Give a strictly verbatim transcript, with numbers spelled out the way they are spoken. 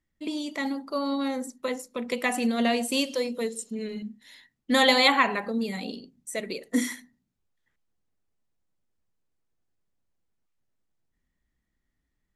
Lita, no comas, pues porque casi no la visito y pues mm, no le voy a dejar la comida ahí servida.